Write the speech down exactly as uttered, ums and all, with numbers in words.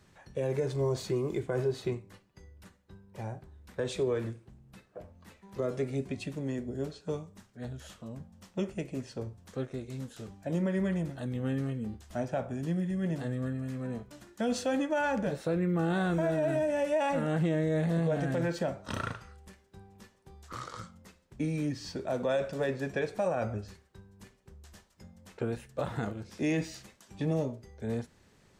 Ergue as mãos assim e faz assim, tá? Fecha o olho. Agora tem que repetir comigo. Eu sou. Eu sou. Por que quem sou? Por que quem sou? Anima, anima, anima. Anima, anima, anima. Mais rápido. Anima, anima, anima. Anima, anima, anima, anima. Eu sou animada. Eu sou animada. Ai, ai, ai, ai. ai, ai, ai. Agora tem que fazer assim, ó. Isso. Agora tu vai dizer três palavras. Três palavras. Isso. De novo. Três.